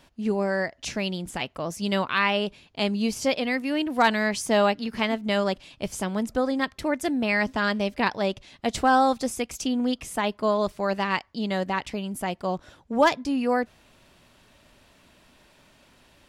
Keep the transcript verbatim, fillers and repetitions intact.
your training cycles. You know, I am used to interviewing runners, so I, you kind of know, like, if someone's building up towards a marathon, they've got like a twelve to sixteen week cycle for that, you know, that training cycle. What do your